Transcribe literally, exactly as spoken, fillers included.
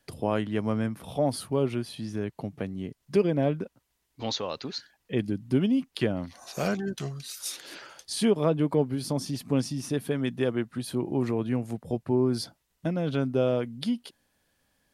trois, il y a moi-même François, je suis accompagné de Reynald. Bonsoir à tous. Et de Dominique. Salut tous. Sur Radio Campus cent six point six F M et D A B plus, aujourd'hui on vous propose un agenda geek.